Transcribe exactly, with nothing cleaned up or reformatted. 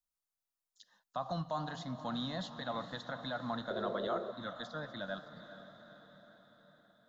Va compondre simfonies per a l'Orquestra Filharmònica de Nova York i l'Orquestra de Filadèlfia.